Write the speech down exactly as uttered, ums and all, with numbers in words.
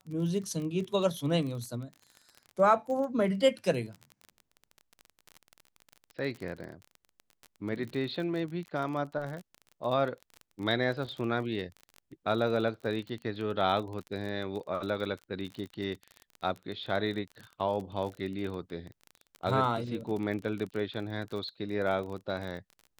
Music संगीत को अगर सुनेंगे उस समय, तो आपको वो मेडिटेट करेगा। सही कह रहे हैं आप। मेडिटेशन में भी काम आता है। और मैंने ऐसा सुना भी है कि अलग अलग तरीके के जो राग होते हैं वो अलग अलग तरीके के आपके शारीरिक हाव भाव के लिए होते हैं। अगर हाँ, ये किसी बात। को मेंटल डिप्रेशन है तो उसके लिए राग होता है।